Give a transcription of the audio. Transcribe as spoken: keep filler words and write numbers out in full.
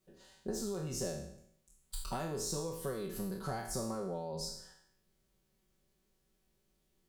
This is what he said. I was so afraid from the cracks on my walls